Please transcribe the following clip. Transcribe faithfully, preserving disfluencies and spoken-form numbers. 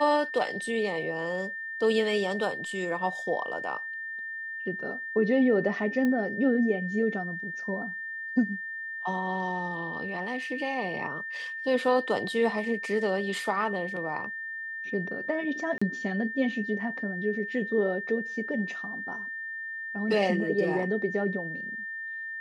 多短剧演员都因为演短剧然后火了的。是的，我觉得有的还真的又有演技又长得不错。哦，原来是这样，所以说短剧还是值得一刷的，是吧？是的，但是像以前的电视剧，它可能就是制作周期更长吧，然后对请的对对。演员都比较有名。